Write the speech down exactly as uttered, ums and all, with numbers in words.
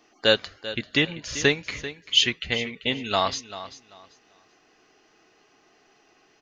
that he didn't think she came in last.